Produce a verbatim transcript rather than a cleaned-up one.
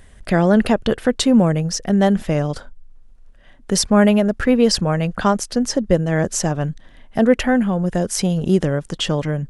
Carolyn kept it for two mornings and then failed. This morning and the previous morning, Constance had been there at seven and returned home without seeing either of the children.